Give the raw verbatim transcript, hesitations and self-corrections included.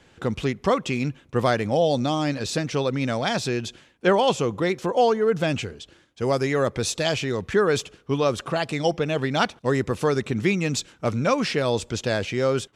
Complete protein, providing all nine essential amino acids, they're also great for all your adventures. So whether you're a pistachio purist who loves cracking open every nut, or you prefer the convenience of no-shells pistachios,